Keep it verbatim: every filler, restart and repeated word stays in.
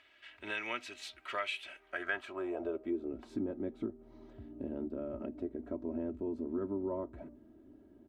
And then once it's crushed, I eventually ended up using a cement mixer. And uh, I take a couple of handfuls of river rock